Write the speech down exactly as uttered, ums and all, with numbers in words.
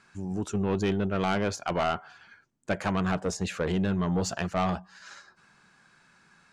wozu Neuseeland in der Lage ist, aber da kann man halt das nicht verhindern. Man muss einfach